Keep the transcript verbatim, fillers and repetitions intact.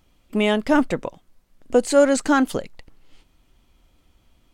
me uncomfortable, but so does conflict.